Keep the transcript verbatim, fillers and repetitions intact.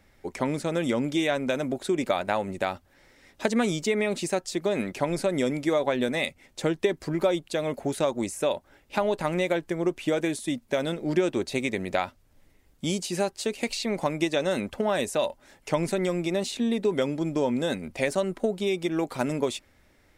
경선을 연기해야 한다는 목소리가 나옵니다. 하지만 이재명 지사 측은 경선 연기와 관련해 절대 불가 입장을 고수하고 있어 향후 당내 갈등으로 비화될 수 있다는 우려도 제기됩니다. 이 지사 측 핵심 관계자는 통화에서 경선 연기는 실리도 명분도 없는 대선 포기의 길로 가는 것이